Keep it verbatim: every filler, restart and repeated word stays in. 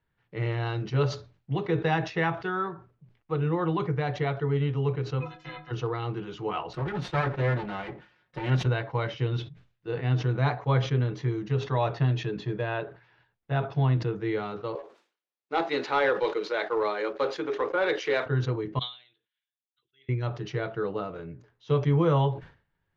and just look at that chapter. But in order to look at that chapter, we need to look at some of the chapters around it as well. So we're going to start there tonight to answer that questions, to answer that question, and to just draw attention to that that point of the uh, the not the entire book of Zechariah, but to the prophetic chapters that we find leading up to chapter eleven. So if you will,